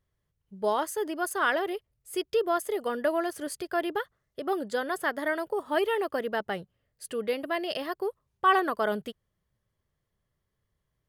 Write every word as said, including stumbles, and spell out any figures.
bus ଦିବସ ଆଳରେ city ବସ୍‌ରେ ଗଣ୍ଡଗୋଳ ସୃଷ୍ଟି କରିବା ଏବଂ ଜନସାଧାରଣଙ୍କୁ ହଇରାଣ କରିବା ପାଇଁ ଷ୍ଟୁଡେଣ୍ଟମାନେ ଏହାକୁ ପାଳନ କରନ୍ତି